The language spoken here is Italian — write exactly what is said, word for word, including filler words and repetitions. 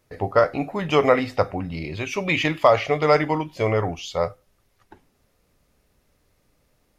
Epoca in cui il giornalista pugliese subisce il fascino della rivoluzione russa.